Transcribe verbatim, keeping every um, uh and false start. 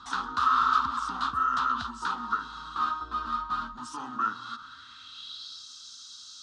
Musombe, Musombe, Musombe.